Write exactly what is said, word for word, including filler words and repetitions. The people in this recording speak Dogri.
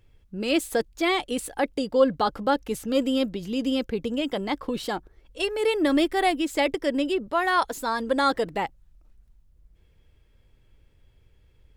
में सच्चैं इस हट्टी कोल बक्ख बक्ख किसमें दियें बिजली दियें फिटिंगें कन्नै खुश आं। एह् मेरे नमें घरै गी सैट्ट करने गी बड़ा असान बनाऽ करदा ऐ।